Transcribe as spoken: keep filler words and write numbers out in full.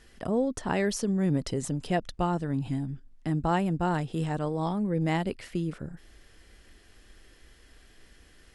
Old tiresome rheumatism kept bothering him, and by and by he had a long rheumatic fever.